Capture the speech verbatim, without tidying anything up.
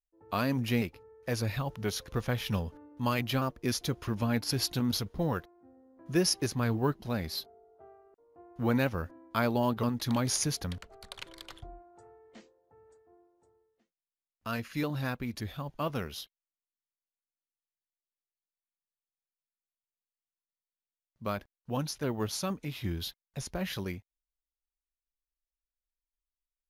I am Jake. As a help desk professional, my job is to provide system support. This is my workplace. Whenever I log on to my system, I feel happy to help others. But once there were some issues, especially